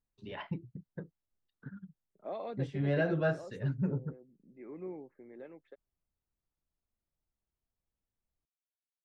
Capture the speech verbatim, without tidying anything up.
يعني اه اه، ده مش في كده كده ميلانو بس بس يعني. اصلا آه، بيقولوا في ميلانو